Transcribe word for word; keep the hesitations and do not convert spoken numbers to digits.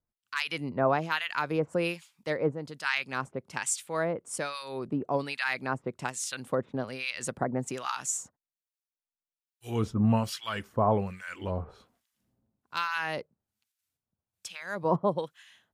I didn't know I had it, obviously. There isn't a diagnostic test for it. So the only diagnostic test, unfortunately, is a pregnancy loss. What was the months like following that loss? Uh, terrible.